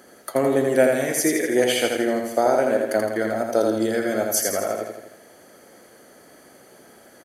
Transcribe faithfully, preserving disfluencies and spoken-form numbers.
Con le milanesi riesce a trionfare nel campionato allieve nazionale.